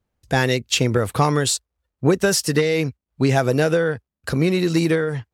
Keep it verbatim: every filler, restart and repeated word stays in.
Bannock Chamber of Commerce. With us today, we have another community leader,